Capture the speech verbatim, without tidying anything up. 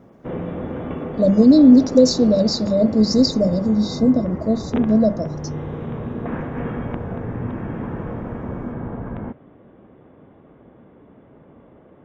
La monnaie unique nationale sera imposée sous la Révolution par le consul Bonaparte.